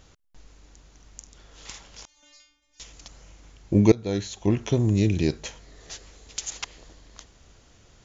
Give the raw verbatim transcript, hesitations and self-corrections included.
угадай сколько мне лет